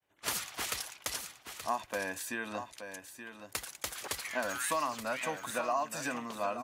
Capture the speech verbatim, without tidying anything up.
Ah be, sıyırdı. Ah be, sıyırdı. Evet, son anda çok evet, güzel altı canımız vardı.